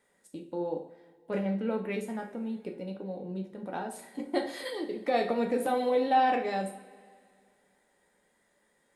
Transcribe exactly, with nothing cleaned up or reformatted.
Tipo, por ejemplo, Grey's Anatomy, que tiene como mil temporadas, que como que son muy largas.